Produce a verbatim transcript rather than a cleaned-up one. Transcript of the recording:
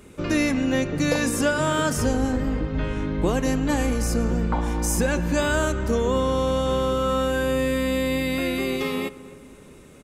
Tim này cứ gió rơi qua đêm nay rồi sẽ khác thôi.